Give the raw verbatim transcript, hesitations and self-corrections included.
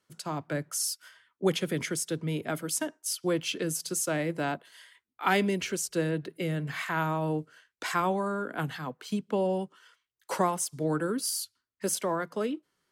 topics which have interested me ever since, which is to say that I'm interested in how power and how people cross borders historically.